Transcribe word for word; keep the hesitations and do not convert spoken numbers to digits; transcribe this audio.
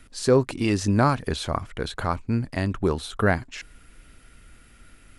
Silk is not as soft as cotton and will scratch.